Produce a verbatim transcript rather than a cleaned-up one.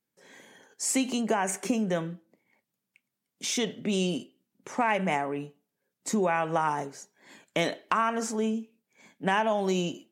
Seeking God's kingdom should be primary to our lives. And honestly, not only